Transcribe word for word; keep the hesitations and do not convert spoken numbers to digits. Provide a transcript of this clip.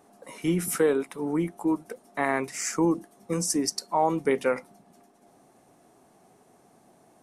He felt we could and should insist on better.